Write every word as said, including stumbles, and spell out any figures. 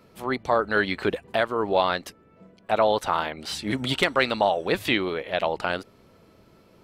every partner you could ever want at all times. You, you can't bring them all with you at all times.